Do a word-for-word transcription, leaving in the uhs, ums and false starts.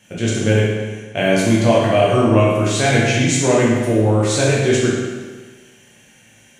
just a minute as we talk about her run for Senate. She's running for Senate District